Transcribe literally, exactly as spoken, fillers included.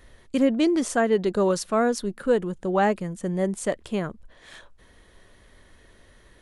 It had been decided to go as far as we could with the wagons and then set camp.